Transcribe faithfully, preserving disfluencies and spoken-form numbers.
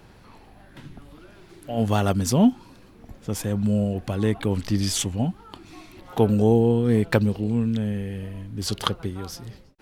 On va à la maison. Ça, c'est un mot au palais qu'on utilise souvent. Congo et Cameroun et les autres pays aussi.